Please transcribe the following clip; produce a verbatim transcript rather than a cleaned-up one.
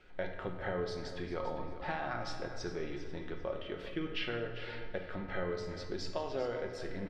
at comparisons to your own past, that's the way you think about your future, at comparisons with others, it's the